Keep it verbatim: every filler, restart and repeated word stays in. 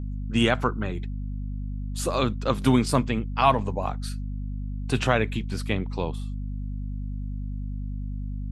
the effort made so, of doing something out of the box to try to keep this game close.